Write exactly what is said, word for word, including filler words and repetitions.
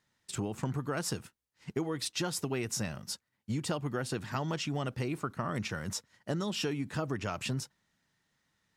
Tool from Progressive. It works just the way it sounds. You tell Progressive how much you want to pay for car insurance, and they'll show you coverage options